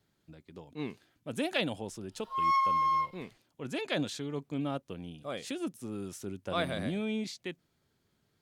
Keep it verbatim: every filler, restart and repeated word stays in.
だけど、うんまあ、前回の放送でちょっと言ったんだけど、うん、俺前回の収録の後に手術するために入院して